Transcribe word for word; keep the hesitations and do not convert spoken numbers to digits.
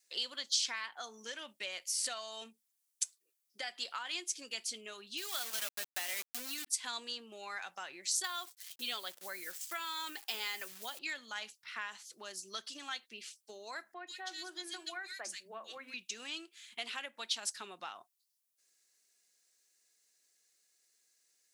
able to chat a little bit so that the audience can get to know you a little bit better. Can you tell me more about yourself, you know, like where you're from and what your life path was looking like before Pochas was in the works? Like, what were you doing and how did Pochas come about?